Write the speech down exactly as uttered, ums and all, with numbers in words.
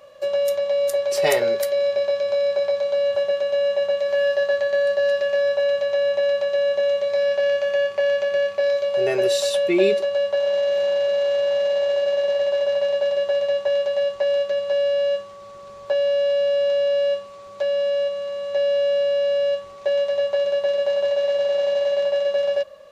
ten, and then the speed